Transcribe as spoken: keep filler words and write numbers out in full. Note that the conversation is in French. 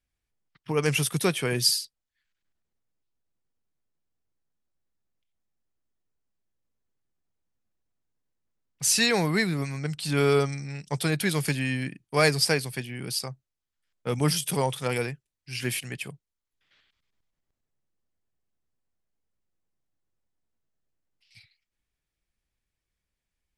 Pour la même chose que toi, tu vois. et c'est- Si, on- oui, euh, même qu'ils, euh, Antoine et tout, ils ont fait du, ouais, ils ont ça, ils ont fait du, ouais, ça. Euh, moi, juste en train de regarder. Je l'ai filmé, tu vois.